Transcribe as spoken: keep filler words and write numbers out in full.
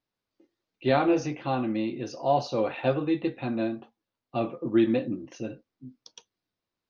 Guyana's economy is also heavily dependent of remittances.